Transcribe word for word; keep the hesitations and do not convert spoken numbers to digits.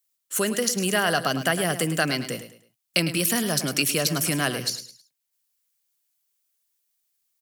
Fuentes mira a la pantalla atentamente. Empiezan las noticias nacionales.